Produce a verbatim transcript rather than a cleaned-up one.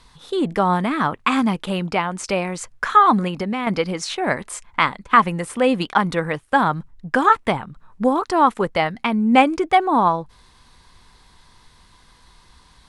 He'd gone out. Anna came downstairs, calmly demanded his shirts, and, having the slavey under her thumb, got them, walked off with them, and mended them all.